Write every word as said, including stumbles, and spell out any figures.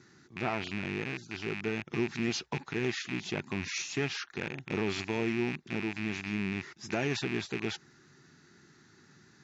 Ważne jest, żeby również określić jakąś ścieżkę rozwoju również w innych. Zdaję sobie z tego